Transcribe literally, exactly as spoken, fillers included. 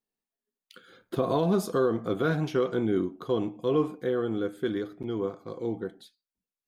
Tá áthas orm a bheith anseo inniu chun ullmh éireann le filíocht nua a fhógairt.